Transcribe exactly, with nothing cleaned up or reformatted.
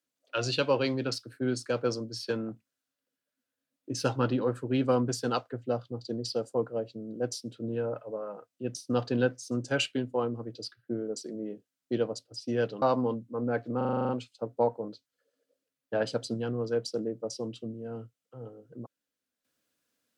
Also, ich habe auch irgendwie das Gefühl, es gab ja so 'n bisschen ich sage mal, die Euphorie war 'n bisschen abgeflacht nach dem nicht so erfolgreichen letzten Turnier, aber jetzt nach den letzten Testspielen vor allem habe ich das Gefühl, dass irgendwie wieder was passiert und haben und man merkt, die Mannschaft hat Bock und ja, ich habe es im Januar selbst erlebt, was so 'n Turnier, äh, immer